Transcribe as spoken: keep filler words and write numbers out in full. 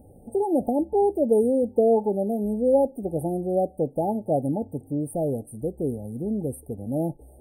こちらの単ポートで言うと、このね、にじゅうワットとかさんじゅうワットってアンカーでもっと小さいやつ出てはいるんですけどね。